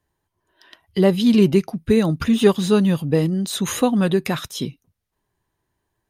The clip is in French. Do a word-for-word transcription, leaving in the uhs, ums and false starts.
La ville est découpée en plusieurs zones urbaines sous forme de quartiers.